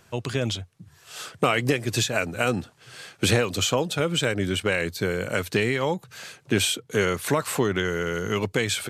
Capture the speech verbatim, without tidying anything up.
Open grenzen. Nou, ik denk het is en en. Dat is heel interessant. Hè? We zijn nu dus bij het uh, F D ook. Dus uh, vlak voor de Europese